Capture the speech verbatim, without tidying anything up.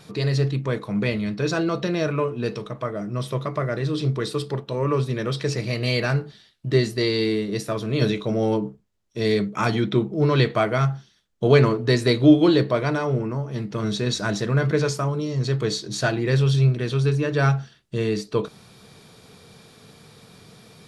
tiene ese tipo de convenio. Entonces, al no tenerlo, le toca pagar, nos toca pagar esos impuestos por todos los dineros que se generan desde Estados Unidos. Y como eh, a YouTube uno le paga, o bueno, desde Google le pagan a uno, entonces al ser una empresa estadounidense, pues salir esos ingresos desde allá, es toca